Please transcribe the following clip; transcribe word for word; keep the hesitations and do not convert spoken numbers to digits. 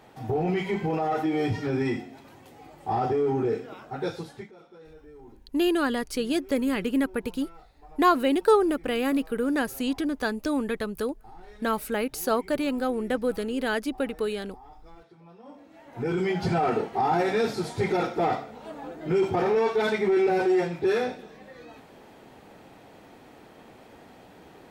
భూమికి పునాది వేసినది ఆ దేవుడే, అంటే సృష్టికర్త అయిన దేవుడు. నేను అలా చెయ్యొద్దని అడిగినప్పటికీ నా వెనుక ఉన్న ప్రయాణికుడు నా సీటును తంతూ ఉండటంతో నా ఫ్లైట్ సౌకర్యంగా ఉండబోదని రాజీపడిపోయాను. నిర్మించినాడు ఆయనే సృష్టికర్త. నువ్వు పరలోకానికి వెళ్ళాలి అంటే